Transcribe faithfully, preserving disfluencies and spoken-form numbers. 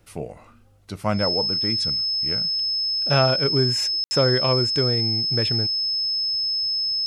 for? To find out what they've eaten, yeah? Uh, it was, so I was doing measurement